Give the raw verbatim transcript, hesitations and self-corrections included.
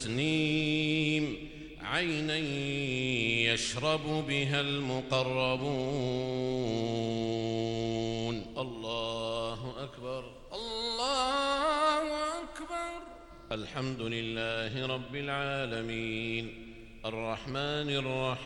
تسنيم عينا يشرب بها المقربون. الله أكبر الله أكبر. الحمد لله رب العالمين الرحمن الرحيم